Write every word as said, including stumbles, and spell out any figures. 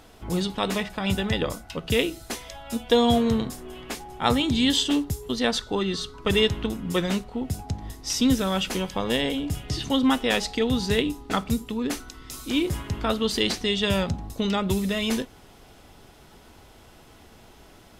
o resultado vai ficar ainda melhor, ok? Então, além disso, use as cores preto, branco, cinza, eu acho que eu já falei. Esses foram os materiais que eu usei na pintura. E caso você esteja com na dúvida ainda,